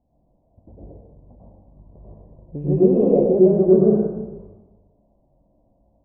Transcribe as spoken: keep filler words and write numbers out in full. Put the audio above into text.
Живее всех живых!